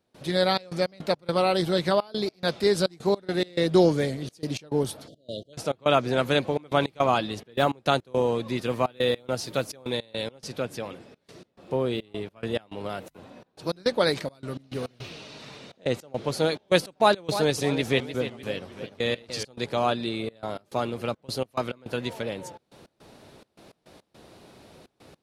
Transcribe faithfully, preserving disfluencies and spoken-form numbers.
Continuerai ovviamente a preparare i tuoi cavalli in attesa di correre dove il sedici agosto? Eh, questo ancora bisogna vedere un po' come vanno i cavalli, speriamo intanto di trovare una situazione, una situazione. Poi parliamo un attimo. Secondo te qual è il cavallo migliore? Eh, insomma, possono, questo palio possono essere indifferenti per vero, perché ci sono dei cavalli che fanno, possono fare veramente la differenza.